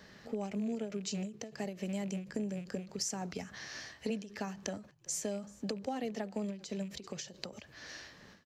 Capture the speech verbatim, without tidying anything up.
cu o armură ruginită care venea din când în când cu sabia ridicată să doboare dragonul cel înfricoșător.